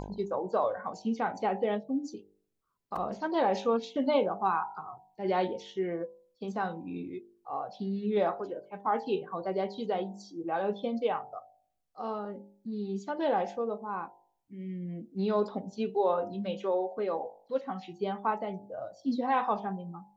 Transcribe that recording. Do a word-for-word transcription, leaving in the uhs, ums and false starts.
出去走走，然后欣赏一下自然风景。呃，相对来说，室内的话，呃，大家也是偏向于呃听音乐或者开 party， 然后大家聚在一起聊聊天这样的。呃，你相对来说的话，嗯，你有统计过你每周会有多长时间花在你的兴趣爱好上面吗？